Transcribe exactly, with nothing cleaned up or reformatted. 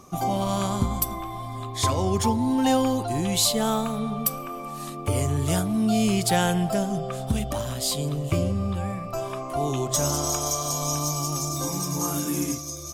花手中留余香，点亮一盏灯，会把心灵儿铺张。